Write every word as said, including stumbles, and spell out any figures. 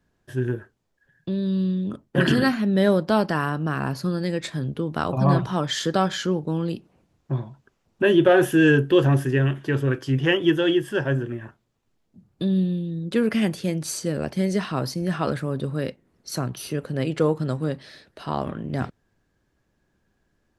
是是嗯，我现在还没有到达马拉松的那个程度吧，我可能啊跑十到十五公里。哦，那一般是多长时间？就说几天，一周一次还是怎么样？嗯，就是看天气了，天气好、心情好的时候就会想去，可能一周可能会跑两。